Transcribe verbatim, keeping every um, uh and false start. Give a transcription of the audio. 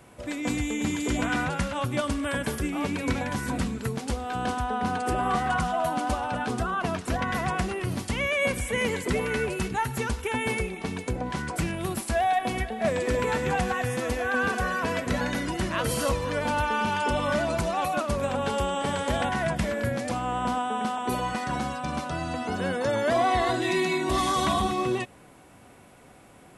Of your mercy, of your mercy to the world. What I'm gonna tell you, this is me, that you came to save. To give your life so that I can live. I'm so proud of the God you are. Only one.